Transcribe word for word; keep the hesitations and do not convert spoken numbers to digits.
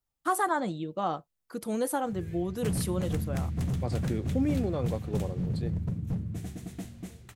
파산하는 이유가 그 동네 사람들 모두를 지원해줘서야. 맞아, 그 호미 문화인가 그거 말하는 거지.